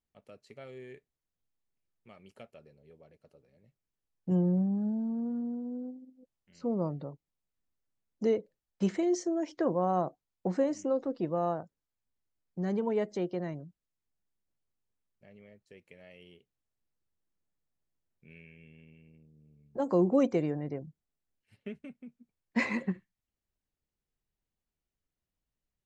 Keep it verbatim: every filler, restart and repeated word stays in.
また違う、まあ、見方での呼ばれ方だよね。うーん。うん、そうなんだ。で、ディフェンスの人は、オフェンスの時は何もやっちゃいけないの？何もやっちゃいけない。うーん。なんか動いてるよね、でも。